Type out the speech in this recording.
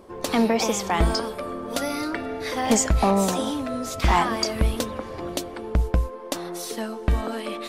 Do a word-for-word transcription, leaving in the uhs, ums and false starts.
I'm Bruce's friend. His only friend.